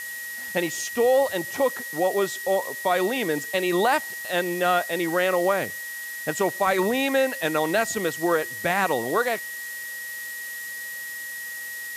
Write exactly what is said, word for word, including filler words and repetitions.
And he stole and took what was Philemon's, and he left and, uh, and he ran away. And so Philemon and Onesimus were at battle. And we're going to